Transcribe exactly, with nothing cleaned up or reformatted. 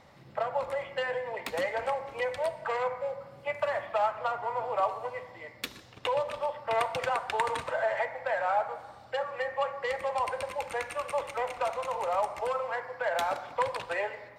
Para vocês terem uma ideia, não tinha um campo que prestasse na zona rural do município. Todos os campos já foram é, recuperados, pelo menos oitenta por cento ou noventa por cento dos campos da zona rural foram recuperados, todos eles,